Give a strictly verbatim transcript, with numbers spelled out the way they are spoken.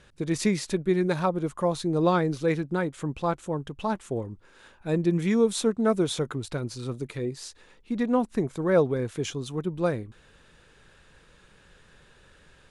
The deceased had been in the habit of crossing the lines late at night from platform to platform, and in view of certain other circumstances of the case, he did not think the railway officials were to blame.